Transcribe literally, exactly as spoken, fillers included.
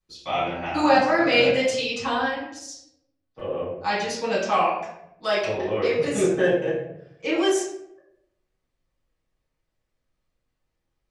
It's five and a half. Whoever made the tea times, Uh-oh. I just want to talk. Like, oh, Lord. it was, it was